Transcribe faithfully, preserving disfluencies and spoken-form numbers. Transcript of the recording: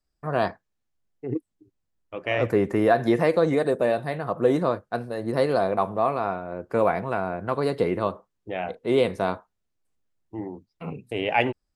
Rõ ràng. Ok. Ờ, thì thì anh chỉ thấy có u ét đê tê, anh thấy nó hợp lý thôi, anh chỉ thấy là đồng đó là cơ bản là nó có giá trị thôi. Dạ. Ý em sao? Ừ. Thì anh